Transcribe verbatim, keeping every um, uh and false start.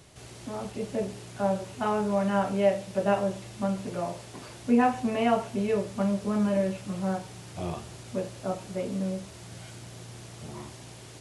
Well, she said uh, the flowers weren't out yet, but that was months ago. We have some mail for you. One, one letter is from her. Oh. With up-to-date news.